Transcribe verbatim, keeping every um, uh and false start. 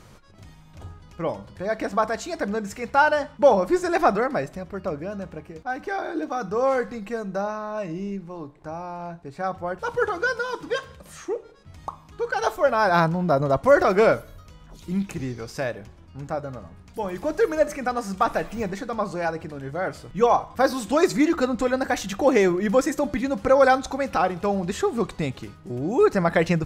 Pronto, pegar aqui as batatinhas, terminando de esquentar, né? Bom, eu fiz elevador, mas tem a portal gun, né? Pra quê? Aqui, ó, elevador, tem que andar e voltar. Fechar a porta. Não, portal gun não, tu vê? Tocar na fornalha. Ah, não dá, não dá. Portal gun. Incrível, sério. Não tá dando, não. Bom, enquanto terminar de esquentar nossas batatinhas, deixa eu dar uma zoiada aqui no universo. E ó, faz uns dois vídeos que eu não tô olhando a caixa de correio. E vocês estão pedindo pra eu olhar nos comentários. Então, deixa eu ver o que tem aqui. Uh, tem uma cartinha do